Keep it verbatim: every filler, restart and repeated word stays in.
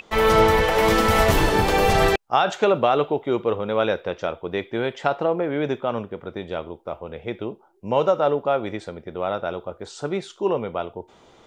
आजकल बालकों के ऊपर होने वाले अत्याचार को देखते हुए छात्राओं में विविध कानून के प्रति जागरूकता होने हेतु मौदा तालुका विधि समिति द्वारा तालुका के सभी स्कूलों में बालकों